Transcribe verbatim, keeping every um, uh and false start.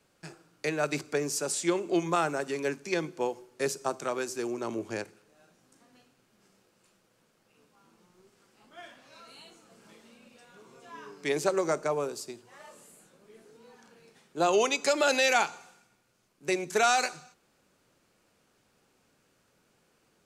en la dispensación humana y en el tiempo es a través de una mujer. Piensa lo que acabo de decir. La única manera de entrar